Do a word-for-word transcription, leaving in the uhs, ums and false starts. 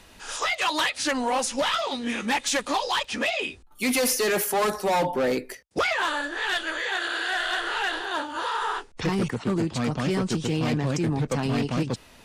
your lives in Roswell, New Mexico, like me. You just did a fourth wall break. Pike Paluchka P L G J M F D Mortai